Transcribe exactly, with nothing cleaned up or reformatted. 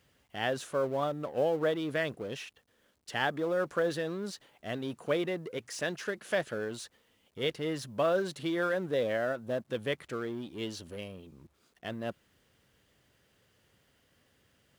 As for one already vanquished, tabular prisons and equated eccentric fetters, it is buzzed here and there that the victory is vain, and that